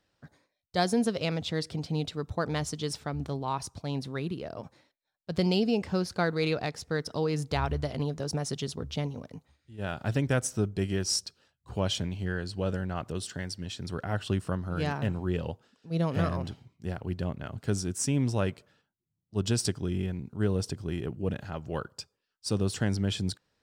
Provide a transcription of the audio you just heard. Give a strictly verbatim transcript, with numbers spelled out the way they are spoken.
Dozens of amateurs continued to report messages from the Lost Planes radio, but the Navy and Coast Guard radio experts always doubted that any of those messages were genuine. Yeah, I think that's the biggest question here, is whether or not those transmissions were actually from her yeah. and real. We don't know. And yeah, we don't know, because it seems like logistically and realistically it wouldn't have worked. So those transmissions